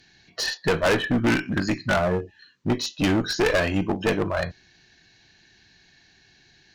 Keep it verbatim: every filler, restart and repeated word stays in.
Der Waldhügel Le Signal mit die höchste Erhebung der Gemeinde.